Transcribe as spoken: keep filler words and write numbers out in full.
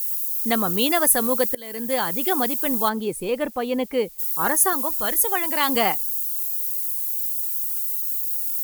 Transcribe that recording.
நம்ம மீனவ சமூகத்துல இருந்து அதிக மதிப்பெண் வாங்கிய சேகர் பையனுக்கு அரசாங்கம் பரிசு வழங்குறாங்க.